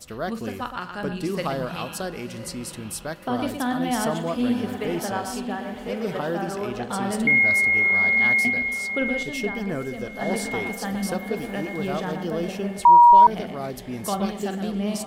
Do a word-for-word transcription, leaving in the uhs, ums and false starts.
directly, but do hire outside agencies to inspect rides on a somewhat regular basis, and they hire these agencies to investigate ride accidents. It should be noted that all states, except for the eight without regulations, require that rides be inspected at least